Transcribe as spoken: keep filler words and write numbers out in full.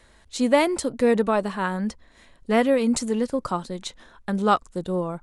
She then took Gerda by the hand, led her into the little cottage, and locked the door.